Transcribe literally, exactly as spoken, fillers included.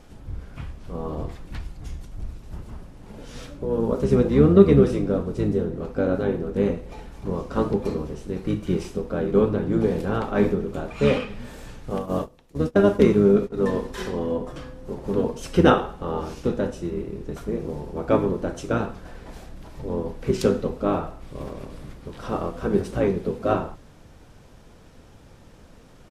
あ私はディオンの芸能人がもう全然わからないので、もう韓国のですね ビーティーエス とかいろんな有名なアイドルがあって、あの従っているのこの好きな人たちですね、若者たちがファッションとか髪のスタイルとか